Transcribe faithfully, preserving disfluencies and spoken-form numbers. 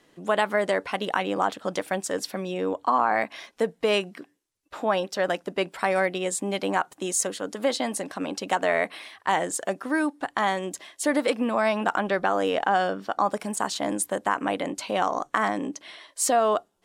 whatever their petty ideological differences from you are, the big point or like the big priority is knitting up these social divisions and coming together as a group and sort of ignoring the underbelly of all the concessions that that might entail. And so